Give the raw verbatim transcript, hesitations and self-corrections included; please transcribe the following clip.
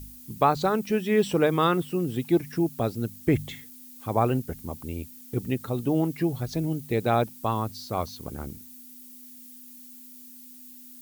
باسان چھُ زِ سلیمان سُنٛد ذِکِر چھُ پزنہٕ پیٚٹھۍ حوالن پٮ۪ٹھ مبنی ابن خلدون چھُ ہسٮ۪ن ہُنٛد تعداد پانژھ ساس وَنان۔